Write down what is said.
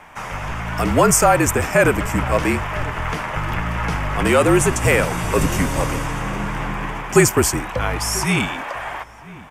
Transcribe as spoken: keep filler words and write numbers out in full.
On one side is the head of the cute puppy. On the other is the tail of the cute puppy. Please proceed. I see.